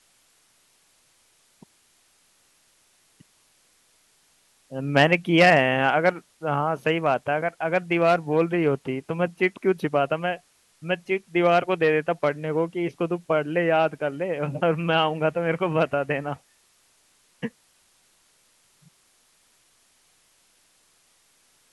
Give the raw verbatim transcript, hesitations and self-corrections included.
मैंने किया है। अगर हाँ सही बात है, अगर अगर दीवार बोल रही होती तो मैं चिट क्यों छिपाता। मैं मैं चिट दीवार को दे देता पढ़ने को कि इसको तू पढ़ ले, याद कर ले, और मैं आऊंगा तो मेरे को बता देना।